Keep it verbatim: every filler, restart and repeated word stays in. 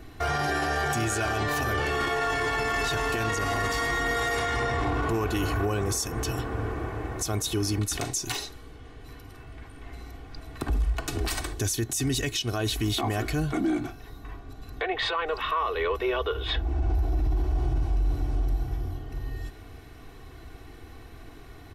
Dieser Anfang. Ich hab Gänsehaut. Body Wellness Center. zwanzig Uhr siebenundzwanzig. Das wird ziemlich actionreich, wie ich merke. Any sign of Harley or the others?